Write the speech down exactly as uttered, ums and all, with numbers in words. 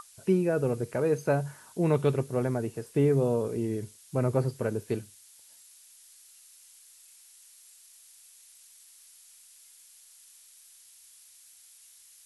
fatiga, dolor de cabeza, uno que otro problema digestivo y, bueno, cosas por el estilo.